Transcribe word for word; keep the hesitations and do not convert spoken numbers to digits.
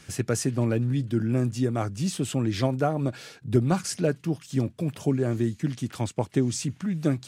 C'est passé dans la nuit de lundi à mardi. Ce sont les gendarmes de Mars-la-Tour qui ont contrôlé un véhicule qui transportait aussi plus d'un